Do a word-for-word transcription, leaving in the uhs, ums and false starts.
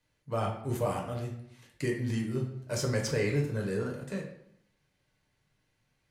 var uforanderlig gennem livet. Altså materialet, den er lavet af. Og det,